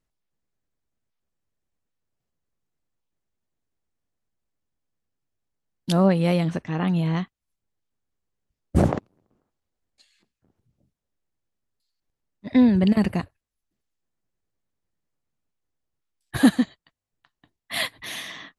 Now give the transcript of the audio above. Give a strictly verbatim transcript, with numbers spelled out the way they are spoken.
Oh iya, yang sekarang ya. Mm, benar, Kak.